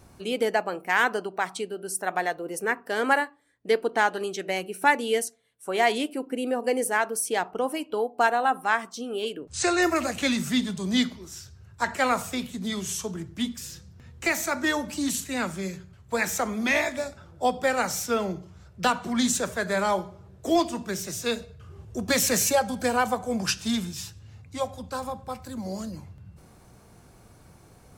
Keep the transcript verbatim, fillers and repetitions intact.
Líder da bancada do Partido dos Trabalhadores na Câmara, deputado Lindbergh Farias, foi aí que o crime organizado se aproveitou para lavar dinheiro. Você lembra daquele vídeo do Nicolas? Aquela fake news sobre Pix? Quer saber o que isso tem a ver com essa mega operação da Polícia Federal contra o P C C? O P C C adulterava combustíveis e ocultava patrimônio.